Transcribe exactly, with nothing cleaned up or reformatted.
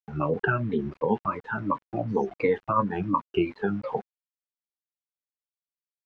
某間連鎖快餐麥當勞嘅花名麥記張圖